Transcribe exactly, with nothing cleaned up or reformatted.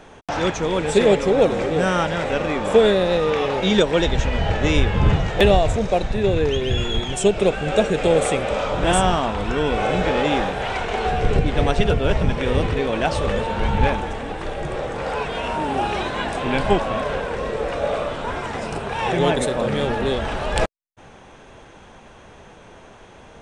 ocho goles. Sí, ocho goles. No, no, terrible. Fue... Y los goles que yo me perdí. Era, fue un partido de nosotros, puntaje todos cinco. No, boludo, increíble. Y Tomasito todo esto metió dos, tres golazos, no se pueden creer. Y lo empuja. Qué mal que se comió, boludo.